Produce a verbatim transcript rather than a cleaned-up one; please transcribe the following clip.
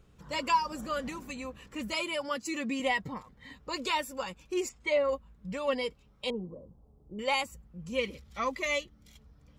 that God was going to do for you because they didn't want you to be that punk. But guess what? He's still doing it anyway. Let's get it, okay?